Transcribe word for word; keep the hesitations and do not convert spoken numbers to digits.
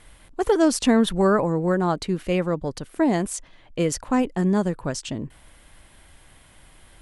Whether those terms were or were not too favorable to France is quite another question.